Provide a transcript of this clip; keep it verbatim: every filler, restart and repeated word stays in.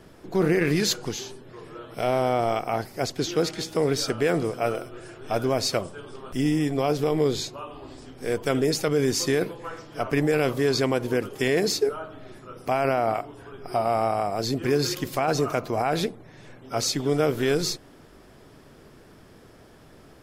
Correr riscos a, a, as pessoas que estão recebendo a, a doação. E nós vamos é, também estabelecer, a primeira vez é uma advertência para a, as empresas que fazem tatuagem, a segunda vez